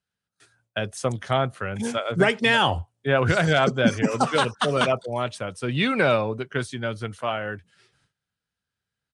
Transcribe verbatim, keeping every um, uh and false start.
at some conference I think, right now. Yeah, we have that here. We'll be able to pull that up and watch that. So you know that Kristi Noem's been fired.